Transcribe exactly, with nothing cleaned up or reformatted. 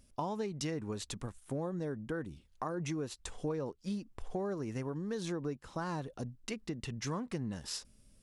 All they did was to perform their dirty, arduous toil, eat poorly. They were miserably clad, addicted to drunkenness.